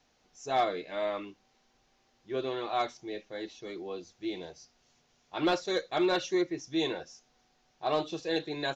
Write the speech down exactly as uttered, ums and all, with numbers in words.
Sorry, um, you're the one who asked me if I sure it was Venus. I'm not sure. I'm not sure if it's Venus. I don't trust anything that